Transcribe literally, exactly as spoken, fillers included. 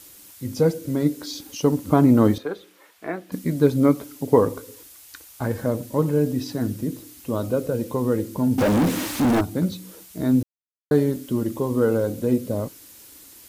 It just makes some funny noises and it does not work. I have already sent it to a data recovery company in Athens and they try to recover data